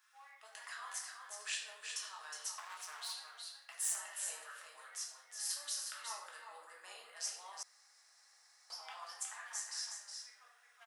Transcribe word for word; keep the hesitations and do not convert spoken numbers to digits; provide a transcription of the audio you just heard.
But the constant motion of the tides offers, at some favorite points, a source of power that will remain as long as on its axis.